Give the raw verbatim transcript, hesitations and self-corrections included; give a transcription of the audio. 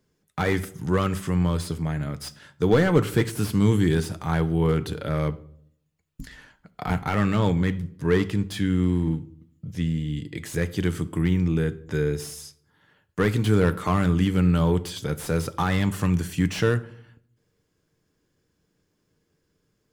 I've run through most of my notes. The way I would fix this movie is I would, uh, I, I don't know, maybe break into the executive who greenlit this, break into their car and leave a note that says, "I am from the future.